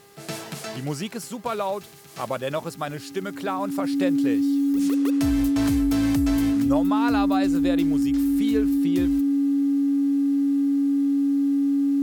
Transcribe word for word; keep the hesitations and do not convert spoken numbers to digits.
Die Musik ist super laut, aber dennoch ist meine Stimme klar und verständlich. Normalerweise wäre die Musik viel, viel,